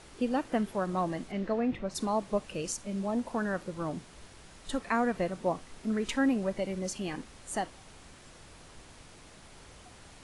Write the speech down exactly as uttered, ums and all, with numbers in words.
He left them for a moment, and going to a small bookcase in one corner of the room, took out of it a book, and returning with it in his hand, said,